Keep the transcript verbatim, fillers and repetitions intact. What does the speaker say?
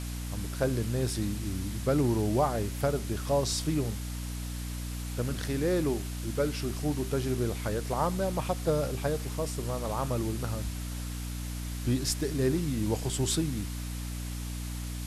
عم بتخلي الناس يبلوروا وعي فردي خاص فيهم من خلاله يبلشوا يخوضوا تجربة الحياة العامة أما حتى الحياة الخاصة بمعنى العمل والمهن باستقلالية وخصوصية.